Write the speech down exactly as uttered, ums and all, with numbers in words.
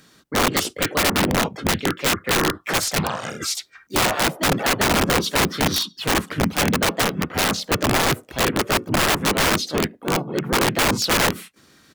where you just pick whatever you want to make your character customized. Yeah, I've been, I've been one of those folks who's sort of complained about that in the past, but the more I've played with it, the more I've realized, like, well, it really does sort of